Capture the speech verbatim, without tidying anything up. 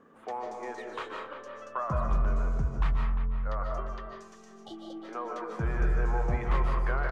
Form against this shit. Prosper, nigga. You know what this is? M O B Hustle Gang.